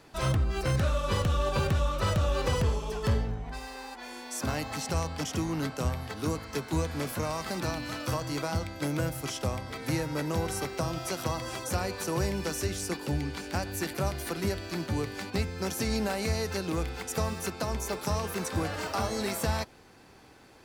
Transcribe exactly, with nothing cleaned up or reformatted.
Das Mädchen steht und staunend da, schaut den Bub mir fragend an, kann die Welt nicht mehr verstehen, wie man nur so tanzen kann. Sagt so ihm, das ist so cool, hat sich grad verliebt im Bub. Nicht nur sie, nein, jeder schaut, das ganze Tanzlokal find's gut, alle sagen